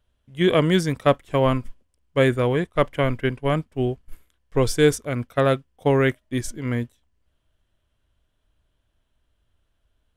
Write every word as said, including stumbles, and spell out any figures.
I'm using Capture One, by the way, Capture One twenty-one, to process and color correct this image.